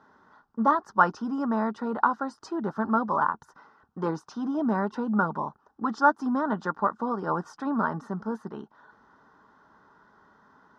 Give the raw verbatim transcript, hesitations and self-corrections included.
That's why T D Ameritrade offers two different mobile apps. There's T D Ameritrade Mobile, which lets you manage your portfolio with streamlined simplicity.